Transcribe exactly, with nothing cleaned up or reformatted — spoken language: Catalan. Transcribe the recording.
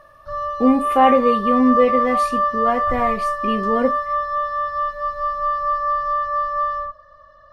Un far de llum verda situat a estribord